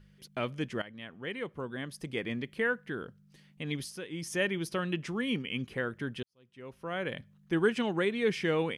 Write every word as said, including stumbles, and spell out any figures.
of the Dragnet radio programs to get into character. And he was he said he was starting to dream in character just like Joe Friday. The original radio show